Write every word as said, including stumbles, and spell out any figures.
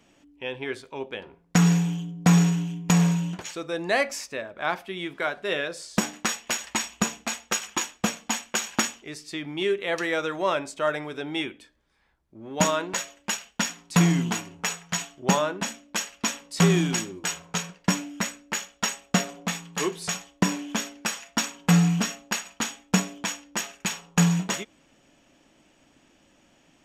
And here's open. So the next step, after you've got this, is to mute every other one, starting with a mute. One, two, one, two. Oops.